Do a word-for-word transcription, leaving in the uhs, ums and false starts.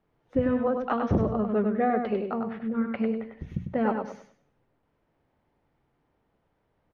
There was also a variety of market stalls.